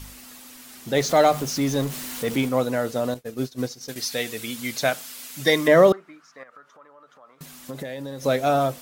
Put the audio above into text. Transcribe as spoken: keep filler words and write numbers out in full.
They start off the season, they beat Northern Arizona, they lose to Mississippi State, they beat U T E P. They narrowly beat Stanford twenty-one to twenty. Okay, and then it's like, uh,